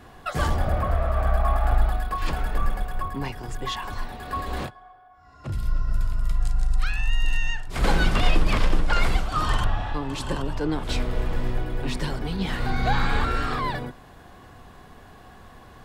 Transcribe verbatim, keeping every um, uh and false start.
Майкл сбежал. Он ждал эту ночь. Ждал меня.